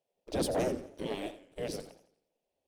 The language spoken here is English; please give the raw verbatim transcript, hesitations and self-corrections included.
Just wait. Alright, here's the